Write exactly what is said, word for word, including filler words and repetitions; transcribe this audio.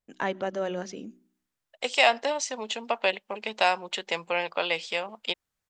iPad o algo así. Es que antes hacía mucho en papel porque estaba mucho tiempo en el colegio y